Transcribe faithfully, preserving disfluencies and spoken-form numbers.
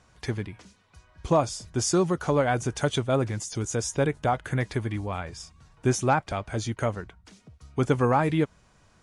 Connectivity. Plus, the silver color adds a touch of elegance to its aesthetic. Connectivity-wise, this laptop has you covered. With a variety of